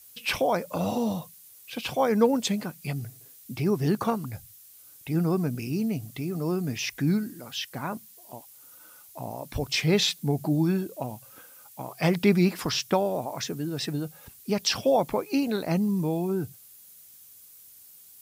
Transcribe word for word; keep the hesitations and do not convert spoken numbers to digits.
tror jeg, åh, så tror jeg, at nogen tænker, jamen, det er jo vedkommende. Det er jo noget med mening. Det er jo noget med skyld og skam og, og protest mod Gud og, og alt det, vi ikke forstår og så videre og så videre. Jeg tror på en eller anden måde,